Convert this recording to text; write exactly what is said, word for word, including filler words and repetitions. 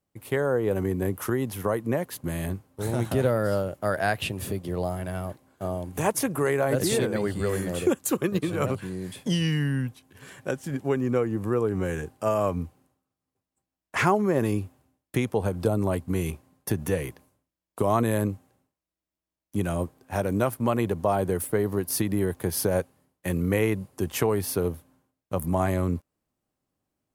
Carry, and I mean, then Creed's right next, man. When we get our uh, our action figure line out, um, that's a great idea. That's when you know we've really made it. That's when you know huge. huge. That's when you know you've really made it. Um, how many people have done like me to date? Gone in, you know, had enough money to buy their favorite C D or cassette, and made the choice of of my own